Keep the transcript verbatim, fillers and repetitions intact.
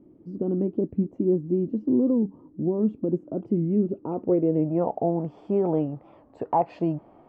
It's going to make your P T S D just a little worse, but it's up to you to operate it in your own healing to actually